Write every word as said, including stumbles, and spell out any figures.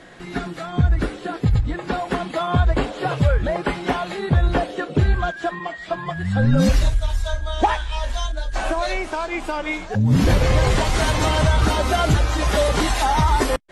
I'm gonna get shot. You know I'm gonna get shot. Maybe I'll even let you be my chumma chumma. Hello. What? Sorry, sorry, sorry.